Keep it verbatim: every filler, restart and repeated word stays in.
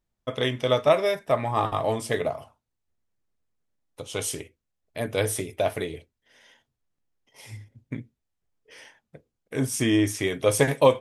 A treinta de la tarde estamos a once grados. Entonces sí. Entonces sí, está frío. Sí, sí. Entonces, o